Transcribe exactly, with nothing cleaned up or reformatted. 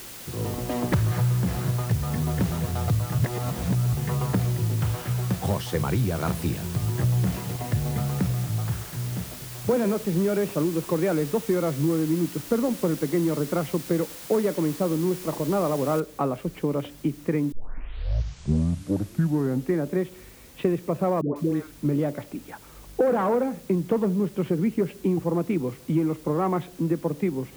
José María García. Buenas noches, señores, saludos cordiales, doce horas nueve minutos. Perdón por el pequeño retraso, pero hoy ha comenzado nuestra jornada laboral a las ocho horas y treinta. El deportivo de Antena tres se desplazaba a Meliá, Castilla. Hora a hora en todos nuestros servicios informativos y en los programas deportivos.